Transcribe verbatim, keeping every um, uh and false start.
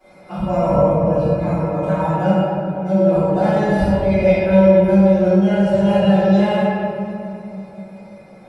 أخبره ربنا سبحانه وتعالى أنه لا يستطيع إحمال مكمل الناس ثلاثة أيام